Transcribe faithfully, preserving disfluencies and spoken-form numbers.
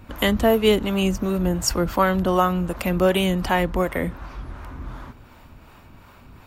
Anti-Vietnamese movements were formed along the Cambodian-Thai border.